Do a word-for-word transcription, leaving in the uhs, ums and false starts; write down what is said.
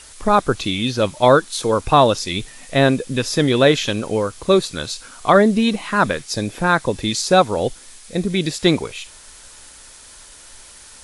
Properties of arts or policy, and dissimulation or closeness, are indeed habits and faculties several, and to be distinguished.